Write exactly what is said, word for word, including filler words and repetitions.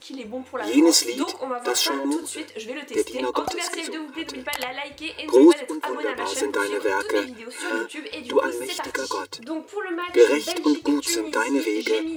qu'il est bon pour la peau. Donc on va voir ça tout de suite, je vais le tester. En tout cas si la vidéo vous plaît, n'oubliez pas de la liker et n'oubliez pas d'être abonné à ma chaîne pour suivre toutes mes vidéos sur YouTube. Et du coup c'est parti. Donc pour le MAC, Belgique, Tunisie, j'ai mis